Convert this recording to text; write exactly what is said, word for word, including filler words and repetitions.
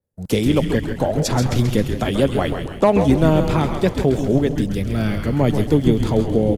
紀錄嘅港產片嘅第一位。當然啦，拍一套好嘅電影啦，咁啊亦都要透過